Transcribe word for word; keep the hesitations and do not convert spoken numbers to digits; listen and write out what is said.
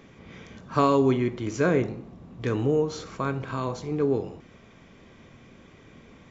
How would you design the most fun house in the world?